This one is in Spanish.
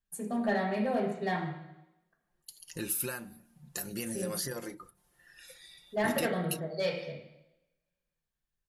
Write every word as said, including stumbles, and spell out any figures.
Así con caramelo, el flan. El flan también sí. Es demasiado rico. Flan pero con dulce de leche.